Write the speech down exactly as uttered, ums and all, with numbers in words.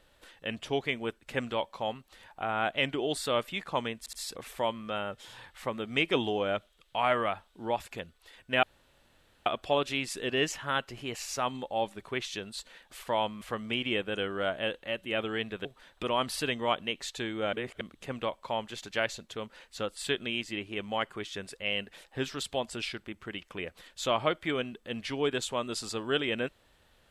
and talking with Kim dot com, uh, and also a few comments from uh, from the mega lawyer Ira Rothkin. Now, apologies, it is hard to hear some of the questions from from media that are uh, at, at the other end of it, but I'm sitting right next to uh, Kim dot com, just adjacent to him, so it's certainly easy to hear my questions, and his responses should be pretty clear. So I hope you en- enjoy this one. This is a really an